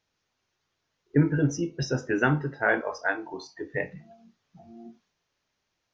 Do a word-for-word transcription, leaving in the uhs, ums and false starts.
Im Prinzip ist das gesamte Teil aus einem Guss gefertigt.